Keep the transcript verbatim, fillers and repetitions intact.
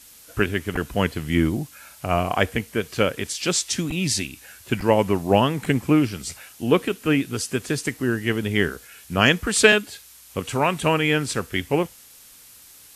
particular point of view. Uh, I think that uh, it's just too easy to draw the wrong conclusions. Look at the, the statistic we were given here. nine percent of Torontonians are people of